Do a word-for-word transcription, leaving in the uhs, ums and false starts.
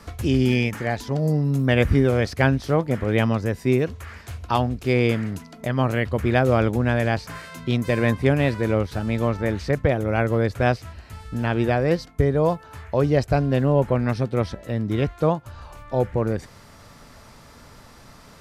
Y tras un merecido descanso, que podríamos decir, aunque hemos recopilado algunas de las intervenciones de los amigos del SEPE a lo largo de estas Navidades, pero hoy ya están de nuevo con nosotros en directo, o por decir